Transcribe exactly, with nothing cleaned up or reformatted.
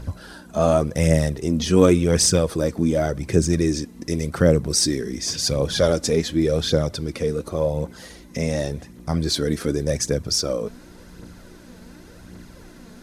um, and enjoy yourself like we are, because it is an incredible series. So shout out to H B O, shout out to Michaela Coel, and I'm just ready for the next episode.